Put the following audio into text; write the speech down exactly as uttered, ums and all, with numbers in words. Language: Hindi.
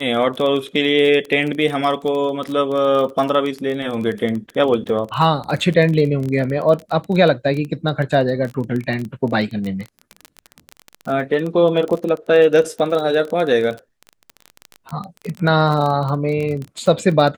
और तो और उसके लिए टेंट भी हमारे को मतलब पंद्रह बीस लेने होंगे टेंट, क्या बोलते हो आप? हाँ, अच्छे टेंट लेने होंगे हमें। और आपको क्या लगता है कि कितना खर्चा आ जाएगा टोटल टेंट को बाई करने में? टेंट को मेरे को तो लगता है दस पंद्रह हजार को आ जाएगा। हाँ, इतना हमें सबसे बात